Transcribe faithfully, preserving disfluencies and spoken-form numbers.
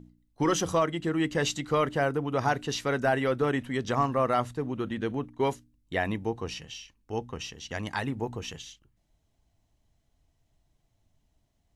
کوروش خارگی که روی کشتی کار کرده بود و هر کشور دریاداری توی جهان را رفته بود و دیده بود گفت یعنی بکشش، بکشش، یعنی علی بکشش.